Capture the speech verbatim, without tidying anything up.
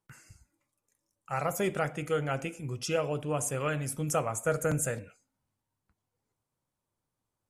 Arrazoi praktikoengatik gutxiagotua zegoen hizkuntza baztertzen zen.